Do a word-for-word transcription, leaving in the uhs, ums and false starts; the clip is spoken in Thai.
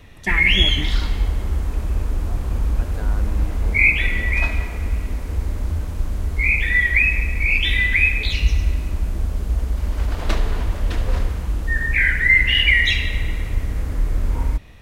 อาจารย์โหดไหมครับอาจารย์